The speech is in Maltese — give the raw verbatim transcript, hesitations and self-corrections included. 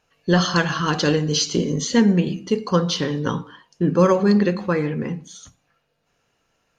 L-aħħar ħaġa li nixtieq insemmi tikkonċerna l-borrowing requirements.